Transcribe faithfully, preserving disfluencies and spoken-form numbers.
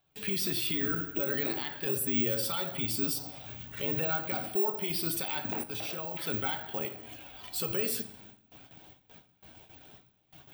Pieces here that are going to act as the uh, side pieces, and then I've got four pieces to act as the shelves and back plate. So basically